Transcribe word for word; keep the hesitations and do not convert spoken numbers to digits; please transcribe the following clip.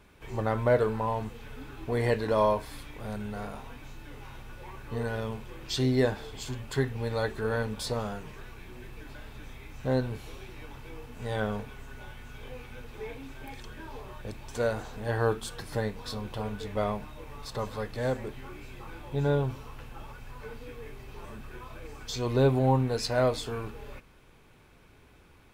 when I met her mom, we hit it off, and uh, you know, she uh, she treated me like her own son, and you know, it uh, it hurts to think sometimes about stuff like that, but you know, she'll live on in this house or